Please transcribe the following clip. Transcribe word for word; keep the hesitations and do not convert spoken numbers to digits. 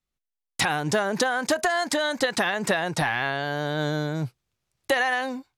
タンタンタンタンタンタンタンタンタンタンタララン。